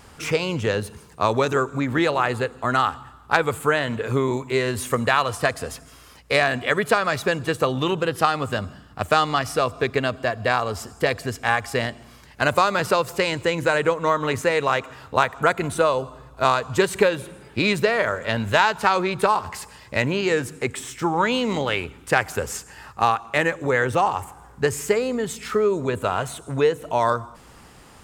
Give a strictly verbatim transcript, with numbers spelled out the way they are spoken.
changes uh, whether we realize it or not. I have a friend who is from Dallas, Texas. And every time I spend just a little bit of time with him, I found myself picking up that Dallas, Texas accent. And I found myself saying things that I don't normally say, like, like reckon so, uh, just because he's there. And that's how he talks. And he is extremely Texas. Uh, and it wears off. The same is true with us, with our